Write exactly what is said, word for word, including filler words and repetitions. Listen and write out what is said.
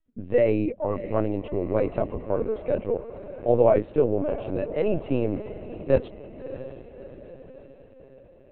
they aren't running into a way tougher part of their schedule. Although I still will mention that any team that's